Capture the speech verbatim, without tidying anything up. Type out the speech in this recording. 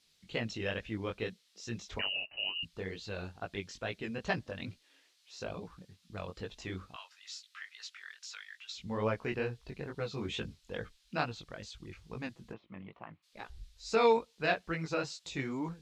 You can see that if you look at since twelve, there's a, a big spike in the tenth inning. So relative to all of these previous periods, so you're just more likely to, to get a resolution there. Not a surprise. We've lamented this many a time. Yeah. So that brings us to